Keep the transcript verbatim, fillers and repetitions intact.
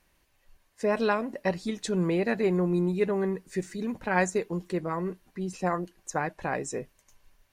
Ferland erhielt schon mehrere Nominierungen für Filmpreise und gewann bislang zwei Preise.